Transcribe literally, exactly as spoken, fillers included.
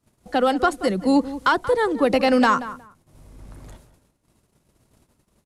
කරුවන් පස් දෙනෙකු අත්අඩංගුවට ගැනුණා.